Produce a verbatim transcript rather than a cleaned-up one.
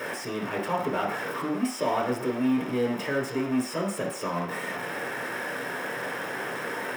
scene I talked about, who we saw as the lead in Terrence Davies' Sunset Song.